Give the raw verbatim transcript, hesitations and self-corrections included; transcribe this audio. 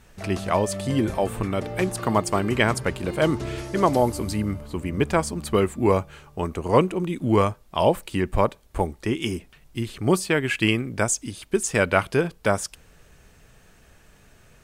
Aus Kiel auf hunderteins Komma zwei Megahertz bei Kiel F M, immer morgens um sieben sowie mittags um zwölf Uhr und rund um die Uhr auf kielpod punkt de. Ich muss ja gestehen, dass ich bisher dachte, dass